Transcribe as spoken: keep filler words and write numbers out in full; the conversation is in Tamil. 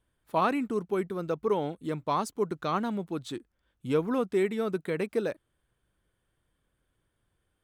ஃபாரீன் டூர் போயிட்டு வந்தப்புறம் என் பாஸ்போர்ட் காணாம போச்சு, எவ்ளோ தேடியும் அது கடைக்கல.